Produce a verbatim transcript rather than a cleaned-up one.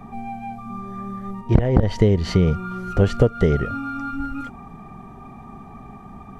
イライラしているし、年取っている。